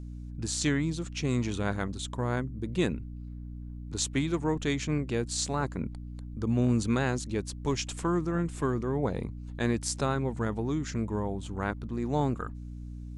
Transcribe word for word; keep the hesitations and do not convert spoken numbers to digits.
The series of changes I have described begin. The speed of rotation gets slackened, the moon's mass gets pushed further and further away, and its time of revolution grows rapidly longer.